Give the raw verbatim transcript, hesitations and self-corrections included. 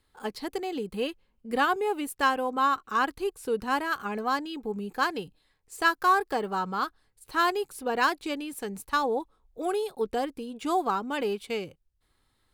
અછતને લીધે ગ્રામ્ય વિસ્તારોમાં આર્થિક સુધારા આણવાની ભૂમિકાને સાકાર કરવામાં સ્થાનિક સ્વરાજ્યની સંસ્થાઓ ઊણી ઉતરતી જોવા મળે છે.